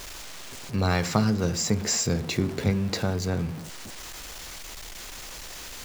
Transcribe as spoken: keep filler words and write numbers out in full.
My father thinks to paint them.